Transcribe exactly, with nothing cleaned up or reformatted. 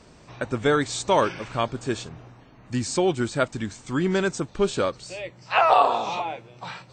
At the very start of competition, these soldiers have to do three minutes of push-ups. Six, five,